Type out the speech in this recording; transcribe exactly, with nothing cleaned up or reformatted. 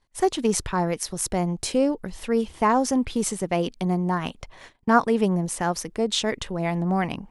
Such of these pirates will spend two or three thousand pieces of eight in a night, not leaving themselves a good shirt to wear in the morning.